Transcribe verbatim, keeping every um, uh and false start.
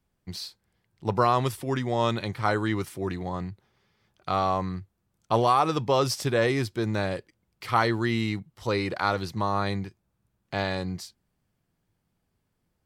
LeBron with forty-one and Kyrie with forty-one. Um, a lot of the buzz today has been that Kyrie played out of his mind and